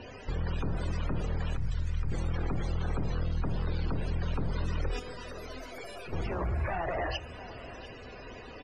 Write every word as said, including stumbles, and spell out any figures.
You fat ass.